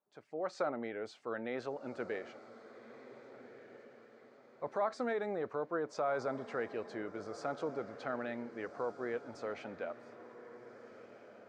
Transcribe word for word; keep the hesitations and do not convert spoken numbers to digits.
to four centimeters for a nasal intubation. Approximating the appropriate size endotracheal tube is essential to determining the appropriate insertion depth.